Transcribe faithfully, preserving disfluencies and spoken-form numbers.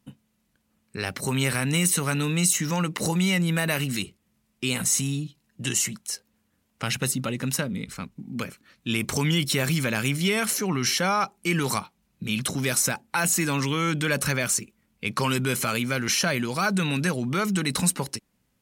La première année sera nommée suivant le premier animal arrivé, et ainsi de suite. Enfin, je sais pas s'il parlait comme ça, mais enfin, bref. Les premiers qui arrivent à la rivière furent le chat et le rat, mais ils trouvèrent ça assez dangereux de la traverser. Et quand le bœuf arriva, le chat et le rat demandèrent au bœuf de les transporter.